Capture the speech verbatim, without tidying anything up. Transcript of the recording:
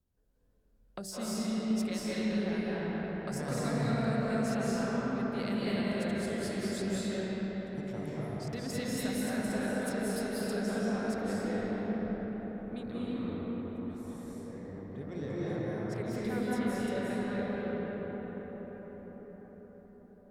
og sige, vi skal anvende det her. Og så kan det godt gøre det sammen, men vi anvender det, hvis du skal sige det. Så det vil sige, hvis der er min det vil jeg. Skal vi forklare det til